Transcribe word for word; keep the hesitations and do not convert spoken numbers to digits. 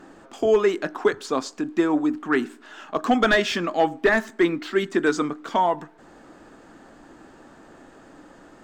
poorly equips us to deal with grief. A combination of death being treated as a macabre